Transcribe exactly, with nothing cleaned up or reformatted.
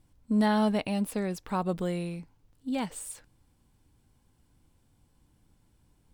Now the answer is probably yes.